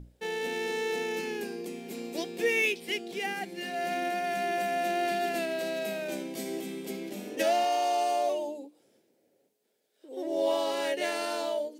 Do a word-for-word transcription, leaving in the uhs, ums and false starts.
We'll be together. No one else.